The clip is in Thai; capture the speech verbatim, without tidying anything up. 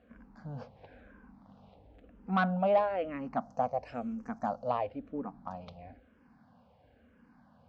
คือมันไม่ได้ไงกับการกระทำกับการไลน์ที่พูดออกไปเงี้ย